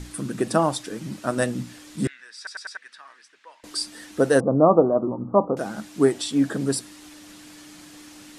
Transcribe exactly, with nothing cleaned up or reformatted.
from the guitar string, and then you, the guitar is the box. But there's another level on top of that, which you can respond